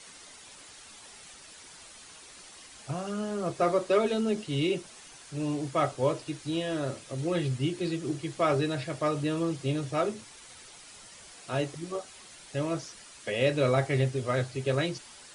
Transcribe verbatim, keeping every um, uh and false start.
Ah, eu tava até olhando aqui no, um pacote que tinha algumas dicas de o que fazer na Chapada Diamantina, sabe? Aí tem, uma, tem umas pedras lá que a gente vai, fica lá em cima.